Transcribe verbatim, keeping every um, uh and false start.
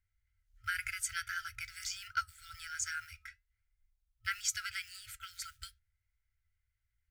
Margaret se natáhla ke dveřím a uvolnila zámek. Na místo vedle ní vklouzl Bob.